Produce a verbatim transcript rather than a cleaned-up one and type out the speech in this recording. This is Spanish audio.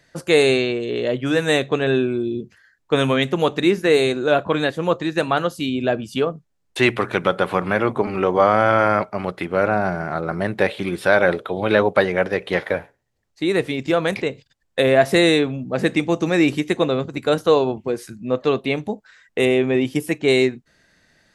que ayuden eh, con el, con el movimiento motriz, de la coordinación motriz de manos y la visión. Sí, porque el plataformero como lo va a motivar a, a la mente, a agilizar, el cómo le hago para llegar de aquí a acá. Sí, definitivamente. Eh, hace, hace tiempo tú me dijiste, cuando habíamos platicado esto, pues no todo tiempo, eh, me dijiste que